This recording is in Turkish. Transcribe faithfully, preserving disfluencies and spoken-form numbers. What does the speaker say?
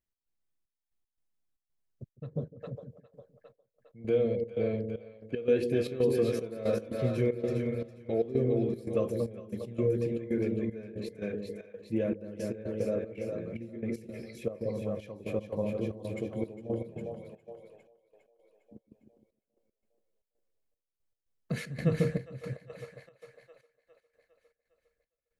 Değil mi? Değil mi? Ya da işte şey olsa mesela ikinci öğretim oluyor mu oluyor siz de hatırlamıyorum. İkinci öğretimde görelim işte işte diğer derslerle beraber bir gün eksik şey yapalım çalışalım falan çok çok güzel olmaz.